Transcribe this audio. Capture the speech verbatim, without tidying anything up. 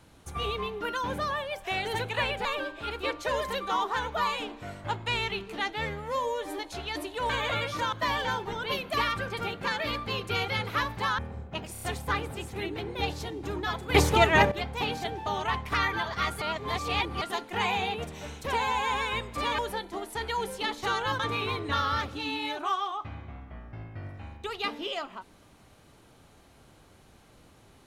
Scheming widow's eyes, there's a great day if you choose to go her way. A very clever ruse that she is yours. A fellow would be daft to take her if he didn't have to. Exercise discrimination, do not risk your reputation for a colonel as if machine is a great temptation to seduce your Sharamina hero. Do you hear her?